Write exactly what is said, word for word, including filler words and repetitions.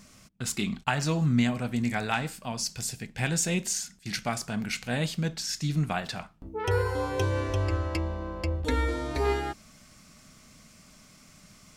Es ging also mehr oder weniger live aus Pacific Palisades. Viel Spaß beim Gespräch mit Stephen Walter.